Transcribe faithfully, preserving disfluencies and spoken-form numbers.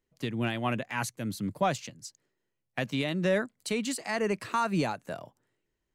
did when I wanted to ask them some questions. At the end there, Tejas added a caveat, though.